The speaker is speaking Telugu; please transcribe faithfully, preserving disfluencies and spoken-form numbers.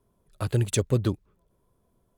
అతనికి చెప్పొద్దు.